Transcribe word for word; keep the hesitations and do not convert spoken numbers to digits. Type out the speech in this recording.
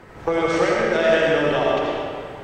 For your friend, I have no doubt.